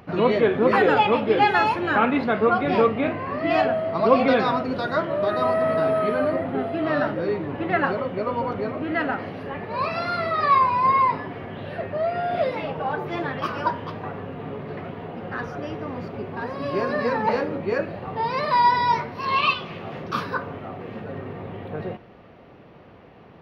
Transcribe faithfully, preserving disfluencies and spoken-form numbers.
ঢোক গেল ঢোক গেল ঢোক গেল কান্দিস না ঢোক গেল ঢোক গেল ঢোক গেল আমার দিকে তাকা তাকা আমার দিকে গেল না গেল গেল গেল বাবা গেল গেল टॉर्च देना रे क्यों काश नहीं तो मुश्किल काश नहीं गेल गेल गेल गेल अच्छा